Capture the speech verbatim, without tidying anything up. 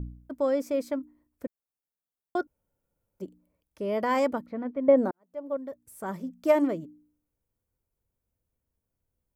പോയ ശേഷം കേടായ ഭക്ഷണത്തിന്റെ നാറ്റം കൊണ്ട് സഹിക്കാൻ വയ്യ.